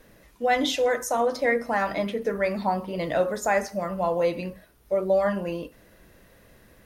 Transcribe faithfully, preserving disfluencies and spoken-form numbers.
One short, solitary clown entered the ring honking an oversized horn while waving forlornly.